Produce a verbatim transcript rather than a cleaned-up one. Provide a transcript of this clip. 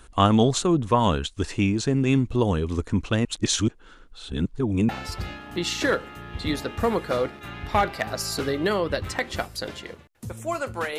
I am also advised that he is in the employ of the complaints issue. Be sure to use the promo code podcast so they know that Tech Chop sent you. Before the break,